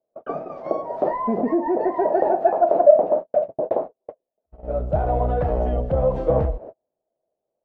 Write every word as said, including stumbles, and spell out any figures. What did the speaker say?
Cause I don't wanna let you go, go.